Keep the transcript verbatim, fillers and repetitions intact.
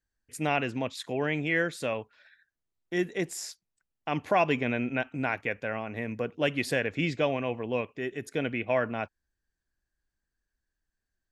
it's not as much scoring here. So it, it's, I'm probably going to n- not get there on him. But like you said, if he's going overlooked, it, it's going to be hard not